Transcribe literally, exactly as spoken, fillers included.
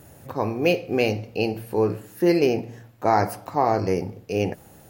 commitment in fulfilling God's calling in